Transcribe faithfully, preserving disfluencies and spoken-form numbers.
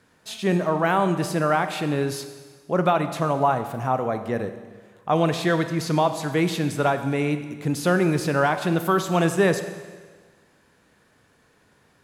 The question around this interaction is, what about eternal life and how do I get it? I want to share with you some observations that I've made concerning this interaction. The first one is this.